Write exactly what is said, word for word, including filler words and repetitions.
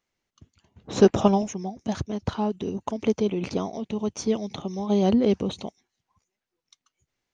Ce prolongement permettra de compléter le lien autoroutier entre Montréal et Boston.